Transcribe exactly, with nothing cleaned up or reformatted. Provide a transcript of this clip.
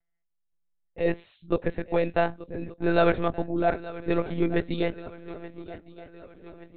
Es lo que se cuenta de la versión más popular de lo que yo investigué.